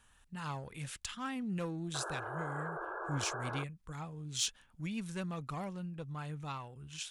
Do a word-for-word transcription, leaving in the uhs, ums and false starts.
Now, if Time knows that her, whose radiant brows weave them a garland of my vows,